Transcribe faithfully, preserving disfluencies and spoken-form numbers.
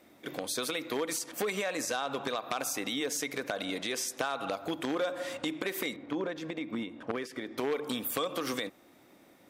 com seus leitores foi realizado pela parceria Secretaria de Estado da Cultura e Prefeitura de Birigui. O escritor infanto-juvenil